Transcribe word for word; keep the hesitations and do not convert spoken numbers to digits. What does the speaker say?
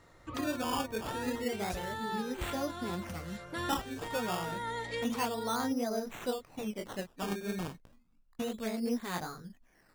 He was all the smooth better, he was so handsome, buttoned cigar, and had a long yellow silk handkerchief on his neck, and a brand new hat on.